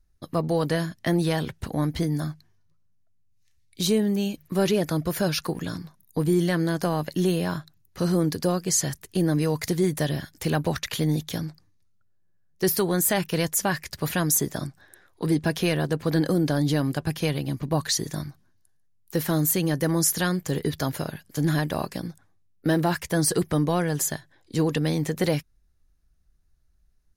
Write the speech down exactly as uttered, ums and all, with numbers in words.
var både en hjälp och en pina. Juni var redan på förskolan och vi lämnade av Lea på hunddagiset innan vi åkte vidare till abortkliniken. Det stod en säkerhetsvakt på framsidan och vi parkerade på den undangömda parkeringen på baksidan. Det fanns inga demonstranter utanför den här dagen, men vaktens uppenbarelse gjorde mig inte direkt